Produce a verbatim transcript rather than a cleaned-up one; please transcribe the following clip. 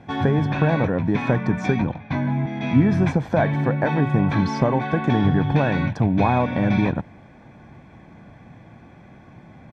phase parameter of the affected signal. Use this effect for everything from subtle thickening of your playing to wild ambient